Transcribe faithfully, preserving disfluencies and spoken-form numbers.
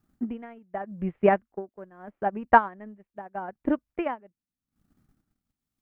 ದಿನ ಇದ್ದಾಗ ಬಿಸಿಯಾದ ಕೋಕೋನ ಸವಿತಾ ಆನಂದಿಸಿದಾಗ ತೃಪ್ತಿ ಆಗುತ್ತೆ.